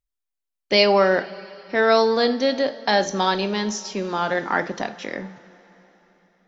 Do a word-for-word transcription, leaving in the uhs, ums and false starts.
They were heralded as monuments to modern architecture.